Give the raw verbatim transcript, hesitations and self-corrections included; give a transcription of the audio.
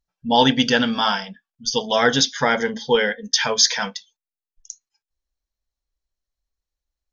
Molybdenum Mine was the largest private employer in Taos County.